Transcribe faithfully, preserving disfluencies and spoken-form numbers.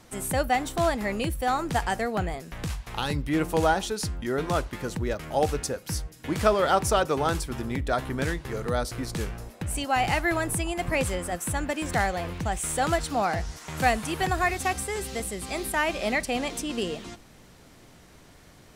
is so vengeful in her new film, The Other Woman. Eyeing beautiful lashes? You're in luck because we have all the tips. We color outside the lines for the new documentary, Jodorowsky's Dune. See why everyone's singing the praises of Somebody's Darling, plus so much more. From deep in the heart of Texas, this is Inside Entertainment T V.